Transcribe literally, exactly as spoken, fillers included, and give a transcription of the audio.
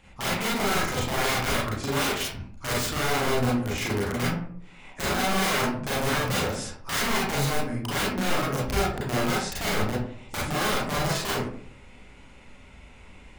I give that as my interpretation. I swear and assure him, and I know that like this, I represent a great number of people on this table, if not on the street.